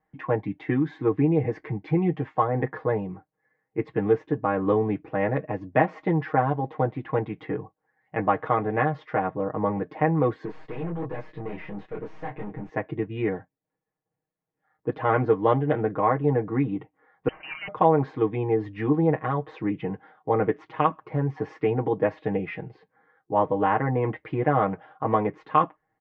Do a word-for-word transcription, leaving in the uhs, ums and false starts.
twenty-two, Slovenia has continued to find acclaim. It's been listed by Lonely Planet as Best in Travel twenty twenty-two, and by Condé Nast Traveler among the ten most sustainable destinations for the second consecutive year. The Times of London and The Guardian agreed, calling Slovenia's Julian Alps region one of its top ten sustainable destinations, while the latter named Piran among its top